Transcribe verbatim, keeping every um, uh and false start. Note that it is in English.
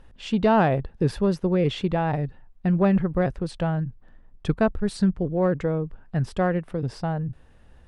She died, this was the way she died, and when her breath was done, took up her simple wardrobe and started for the sun.